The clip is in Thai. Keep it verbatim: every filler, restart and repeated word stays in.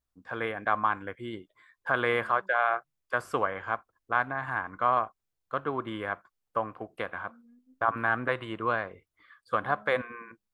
ทะเลอันดามันเลยพี่ทะเลเขาจะจะสวยครับร้านอาหารก็ก็ดูดีครับตรงภูเก็ตนะครับดำน้ำได้ดีด้วยส่วนถ้าเป็น